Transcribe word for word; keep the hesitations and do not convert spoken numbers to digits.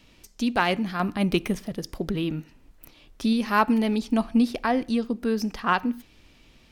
Die beiden haben ein dickes, fettes Problem. Die haben nämlich noch nicht all ihre bösen Taten